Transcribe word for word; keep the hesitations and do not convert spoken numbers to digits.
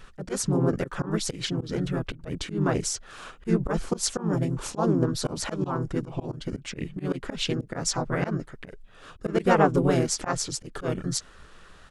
At this moment their conversation was interrupted by two mice, who, breathless from running, flung themselves headlong through the hole into the tree, nearly crushing the grasshopper and the cricket. But they got out of the way as fast as they could, and